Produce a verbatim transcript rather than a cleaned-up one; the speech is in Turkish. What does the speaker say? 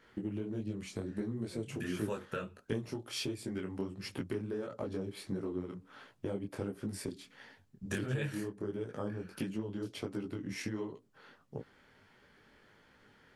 birbirlerine girmişlerdi. Benim mesela çok Bir şey ufaktan. en çok şey sinirim bozmuştu. Bella'ya acayip sinir oluyordum. Ya bir tarafını seç. Değil Gece mi? oluyor böyle, aynen gece oluyor, çadırda üşüyor.